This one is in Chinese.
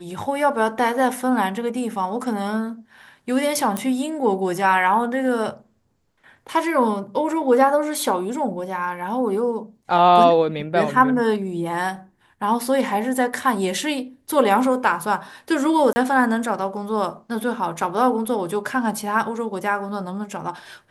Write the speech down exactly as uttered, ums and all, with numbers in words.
以后要不要待在芬兰这个地方，我可能有点想去英国国家，然后这个它这种欧洲国家都是小语种国家，然后我又不太哦，我明白，学我明白。他们的语言，然后所以还是在看，也是做两手打算。就如果我在芬兰能找到工作，那最好；找不到工作，我就看看其他欧洲国家工作能不能找到。